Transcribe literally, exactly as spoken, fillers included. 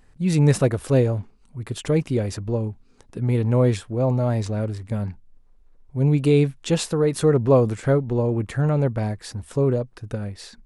Using this like a flail, we could strike the ice a blow that made a noise well nigh as loud as a gun. When we gave just the right sort of blow, the trout below would turn on their backs and float up to the ice.